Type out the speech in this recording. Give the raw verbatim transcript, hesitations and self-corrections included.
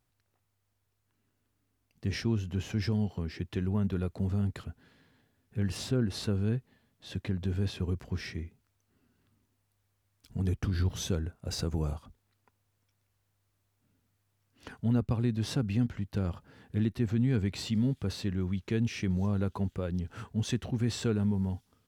Des choses de ce genre, j'étais loin de la convaincre. Elle seule savait ce qu'elle devait se reprocher. On est toujours seul à savoir. On a parlé de ça bien plus tard. Elle était venue avec Simon passer le week-end chez moi à la campagne. On s'est trouvés seuls un moment.